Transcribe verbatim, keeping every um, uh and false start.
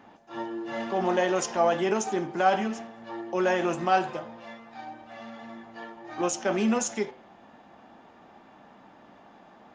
como la de los caballeros templarios o la de los Malta. Los caminos que